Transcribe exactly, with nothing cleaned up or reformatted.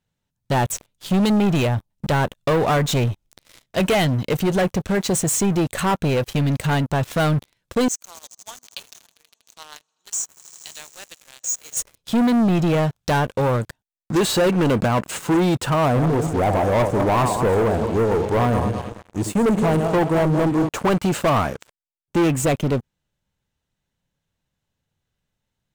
That's human media dot org. Again, if you'd like to purchase a C D copy of Humankind by phone, please call one eight hundred five listen, and our web address is human media dot org. This segment about free time with Rabbi Arthur Waskow and Will O'Brien is Humankind program number twenty-five. The executive